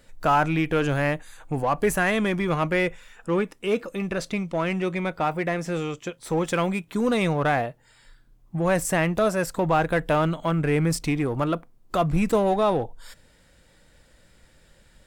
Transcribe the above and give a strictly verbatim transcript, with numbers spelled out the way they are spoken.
कार्लिटो जो है वो वापस आए। मे भी वहाँ पे रोहित एक इंटरेस्टिंग पॉइंट जो कि मैं काफ़ी टाइम से सोच सोच रहा हूँ कि क्यों नहीं हो रहा है, वो है सैंटोस एस्कोबार का टर्न ऑन रे मिस्टीरियो। मतलब कभी तो होगा वो।